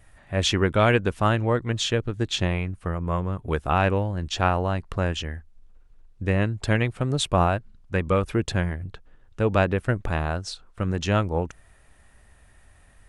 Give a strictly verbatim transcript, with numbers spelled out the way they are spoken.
as she regarded the fine workmanship of the chain for a moment with idle and childlike pleasure. Then, turning from the spot, they both returned, though by different paths, from the jungle